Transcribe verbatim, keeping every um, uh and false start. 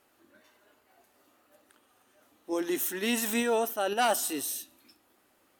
Πολυφλίσβιο θαλάσσης.